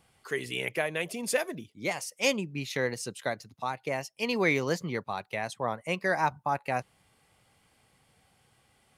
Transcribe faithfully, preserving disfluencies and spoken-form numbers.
Crazy Ant Guy nineteen seventy. Yes, and you be sure to subscribe to the podcast anywhere you listen to your podcast. We're on Anchor, Apple Podcasts.